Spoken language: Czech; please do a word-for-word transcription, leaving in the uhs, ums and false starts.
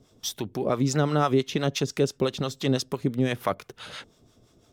vstupu a významná většina české společnosti nespochybňuje fakt,